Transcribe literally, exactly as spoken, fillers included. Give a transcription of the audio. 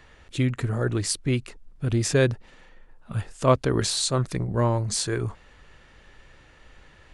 Jude could hardly speak, but he said, "I thought there was something wrong, Sue."